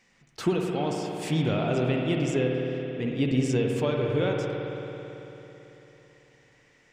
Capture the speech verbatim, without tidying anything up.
Tour de France Fieber. Also wenn ihr diese, wenn ihr diese Folge hört,